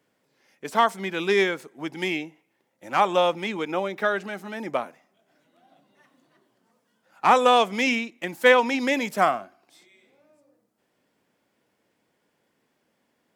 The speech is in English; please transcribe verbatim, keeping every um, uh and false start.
It's hard for me to live with me, and I love me with no encouragement from anybody. I love me and fail me many times.